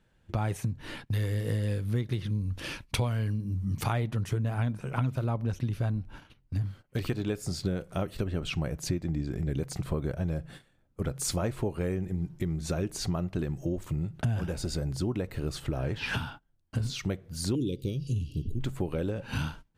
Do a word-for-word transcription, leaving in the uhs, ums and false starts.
beißen, äh, wirklich einen tollen Fight und schöne Angsterlaubnis liefern. Ne? Ich hatte letztens eine, ich glaube, ich habe es schon mal erzählt in, diese, in der letzten Folge, eine oder zwei Forellen im, im Salzmantel im Ofen ah. und das ist ein so leckeres Fleisch. Es schmeckt so lecker, eine gute Forelle.